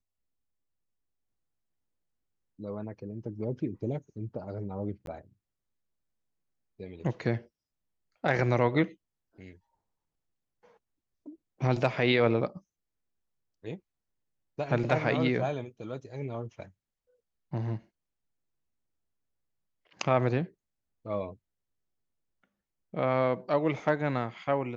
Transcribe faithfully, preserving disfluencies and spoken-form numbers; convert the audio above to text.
لو انا كلمتك دلوقتي قلت لك انت اغنى راجل في العالم، تعمل ايه؟ اوكي. اغنى راجل؟ مم. هل ده حقيقي ولا لا؟ ايه؟ لا، انت هل ده اغنى راجل في حقيقي؟ العالم، انت دلوقتي اغنى راجل في العالم. مهم. هعمل ايه؟ اه. آه، اول حاجه انا هحاول